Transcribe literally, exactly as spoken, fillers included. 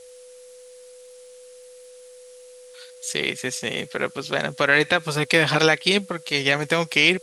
Sí, sí, sí, pero pues bueno, por ahorita pues hay que dejarla aquí porque ya me tengo que ir.